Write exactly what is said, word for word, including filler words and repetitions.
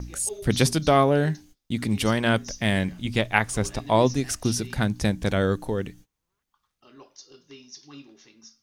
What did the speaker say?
For just a dollar, you can join up and you get access to all the exclusive content that I record. A lot of these Weevil things